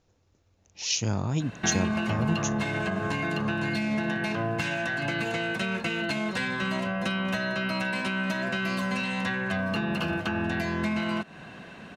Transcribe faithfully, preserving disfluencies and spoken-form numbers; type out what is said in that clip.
Shall I jump out?